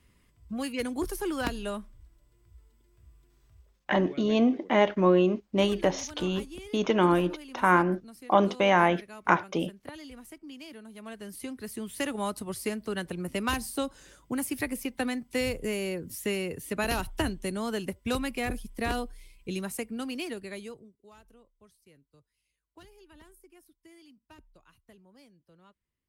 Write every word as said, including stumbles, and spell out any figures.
Muy bien, un gusto saludarlo. Yn un er mwyn neu dysgu hyd yn oed tan, ond fe aeth ati. El IMASEC minero nos llamó la atención, creció un cero coma ocho por ciento durante el mes de marzo, una cifra que ciertamente eh, se separa bastante, ¿no?, del desplome que ha registrado el IMASEC no minero, que cayó un cuatro por ciento. ¿Cuál es el balance que hace usted del impacto hasta el momento, ¿no?